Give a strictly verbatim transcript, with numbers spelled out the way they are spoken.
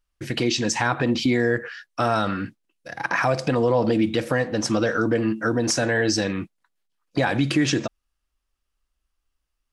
gentrification has happened here, um, how it's been a little maybe different than some other urban urban centers. And yeah, I'd be curious your thoughts.